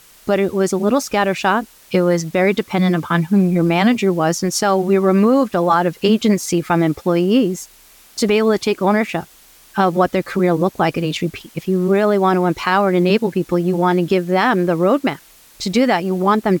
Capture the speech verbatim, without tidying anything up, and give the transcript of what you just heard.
but it was a little scattershot. It was very dependent upon whom your manager was. And so we removed a lot of agency from employees to be able to take ownership of what their career looked like at H V P. If you really want to empower and enable people, you want to give them the roadmap to do that. You want them